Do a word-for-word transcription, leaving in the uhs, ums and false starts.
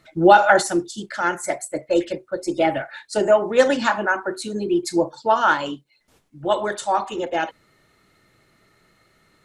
what are some key concepts that they can put together. So they'll really have an opportunity to apply what we're talking about